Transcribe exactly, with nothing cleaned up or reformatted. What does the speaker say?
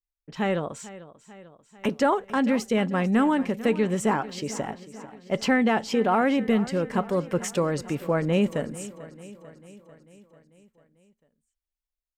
Titles. I don't understand why no one could figure this out, she said. It turned out she had already been to a couple of bookstores before Nathan's.